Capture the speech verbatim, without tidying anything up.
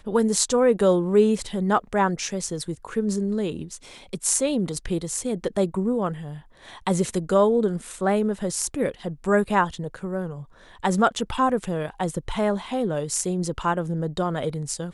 But when the Story Girl wreathed her nut-brown tresses with crimson leaves, it seemed, as Peter said, that they grew on her, as if the gold and flame of her spirit had broke out in a coronal, as much a part of her as the pale halo seems a part of the Madonna it encircles.